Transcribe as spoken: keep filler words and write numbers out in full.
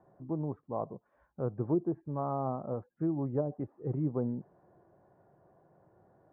глибину складу, дивитись на силу, якість, рівень